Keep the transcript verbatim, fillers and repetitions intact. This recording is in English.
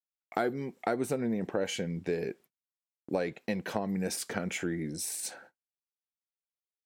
I'm I was under the impression that, like, in communist countries,